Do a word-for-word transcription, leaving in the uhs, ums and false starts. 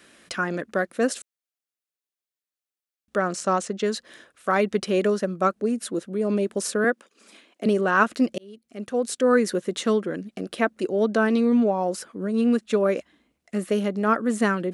time at breakfast. Brown sausages, fried potatoes, and buckwheats with real maple syrup. And he laughed and ate and told stories with the children and kept the old dining room walls ringing with joy as they had not resounded